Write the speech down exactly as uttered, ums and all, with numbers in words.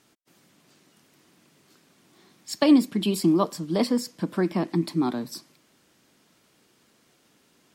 Spain is producing lots of lettuce, paprika and tomatoes.